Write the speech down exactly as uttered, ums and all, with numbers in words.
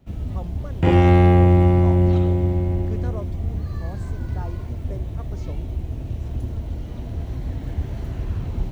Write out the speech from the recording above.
ความมั่นคงของเราคือถ้าเราทูลขอสิ่งใดที่เป็นพระประสงค์